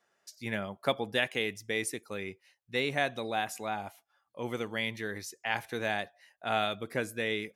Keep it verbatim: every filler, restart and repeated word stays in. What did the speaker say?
you know, couple decades, basically, they had the last laugh over the Rangers after that, uh, because they